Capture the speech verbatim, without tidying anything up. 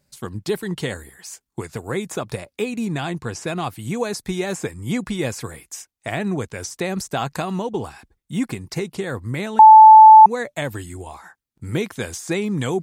from different carriers, with rates up to eighty-nine percent off U S P S and U P S rates. And with the Stamps dot com mobile app, you can take care of mailing wherever you are. Make the same no